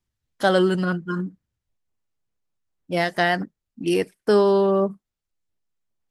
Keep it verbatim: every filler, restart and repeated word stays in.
Kalau lu nonton, ya kan? Gitu.